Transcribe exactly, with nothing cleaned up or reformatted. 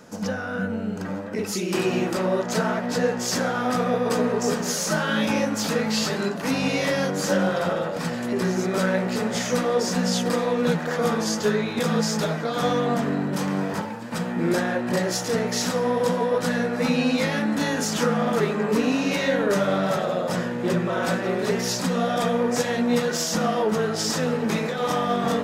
Done. It's evil Doctor Toad. Science fiction theater. His mind controls this roller coaster you're stuck on. Madness takes hold and the end is drawing nearer. Your mind explodes and your soul will soon be gone.